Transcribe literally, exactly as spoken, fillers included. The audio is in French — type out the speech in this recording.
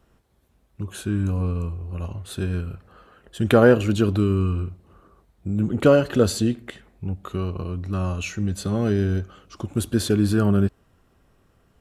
Donc c'est euh, voilà, c'est euh, c'est une carrière, je veux dire de une carrière classique. Donc euh, de là, je suis médecin et je compte me spécialiser en anesthésie.